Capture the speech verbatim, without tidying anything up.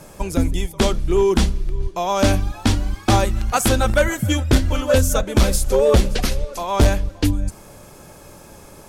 and give God glory. Oh yeah, I I send a very few people who sabi my story. Oh yeah.